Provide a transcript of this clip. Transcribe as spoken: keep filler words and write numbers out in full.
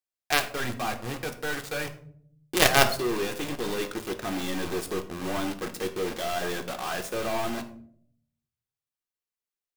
at thirty-five. Do you think that's fair to say? Yeah, absolutely. I think if the Lakers were coming into this with one particular guy they had the eye set on,